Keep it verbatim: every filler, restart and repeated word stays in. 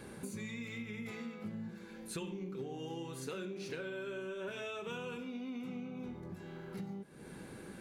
Sie zum großen Sterben.